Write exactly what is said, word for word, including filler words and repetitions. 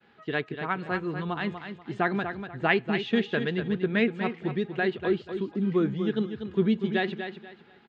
direkt getan. Das heißt, das ist Nummer eins. Ich sage mal, seid nicht schüchtern. Wenn ihr gute Mails habt, probiert gleich euch zu involvieren. Probiert die gleiche